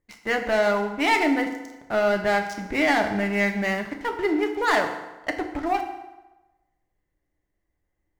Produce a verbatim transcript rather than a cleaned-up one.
Это уверенность, э, да, в себе, наверное. Хотя, блин, не знаю, это просто